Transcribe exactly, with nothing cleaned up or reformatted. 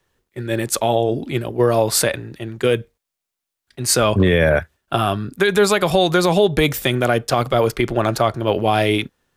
and then it's all, you know, we're all set and, and good. And so, yeah, um, there, there's like a whole, there's a whole big thing that I talk about with people when I'm talking about why